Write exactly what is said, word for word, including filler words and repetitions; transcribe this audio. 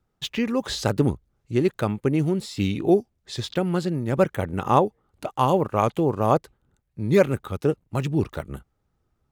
industry لوٚگ صدمہ ییٚلہ کمپنی ہنٛد سی ای او سسٹم منٛزٕ نیبر کڈنہٕ آو تہٕ آو راتو رات نیرنہٕ خٲطرٕ مجبور کرنہٕ